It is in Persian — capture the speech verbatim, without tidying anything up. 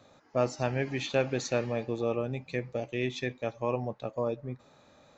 و از همه بیشتر به سرمایه‌گذارانی که بقیه شرکت‌ها را متقاعد می‌کنند.